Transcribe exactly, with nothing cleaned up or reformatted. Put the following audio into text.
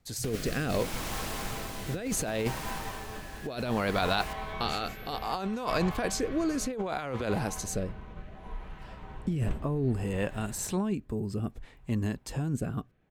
to sort it out. They say, well, don't worry about that. Uh, I, I'm not. In fact, well, let's hear what Arabella has to say. Yeah, Ol here, uh, slight balls up in that turns out